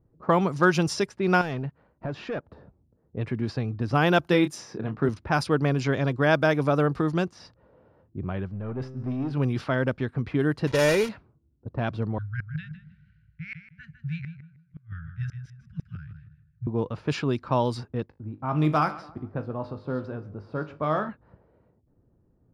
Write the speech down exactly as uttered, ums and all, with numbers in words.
Chrome version sixty-nine has shipped, introducing design updates, an improved password manager, and a grab bag of other improvements. You might have noticed these when you fired up your computer today. The tabs are more rounded, and the app is simplified. Google officially calls it the Omnibox because it also serves as the search bar.